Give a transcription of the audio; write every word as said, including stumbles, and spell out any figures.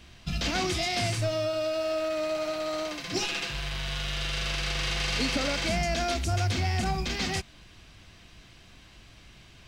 Huyendo. Y solo quiero, solo quiero un